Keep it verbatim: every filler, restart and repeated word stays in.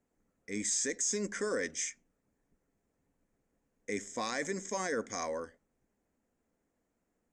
a six in courage, a five in firepower,